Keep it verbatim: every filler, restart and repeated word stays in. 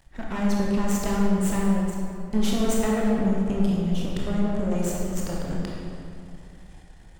Her eyes were cast down in silence, and she was evidently thinking as she twirled the lace of the doublet.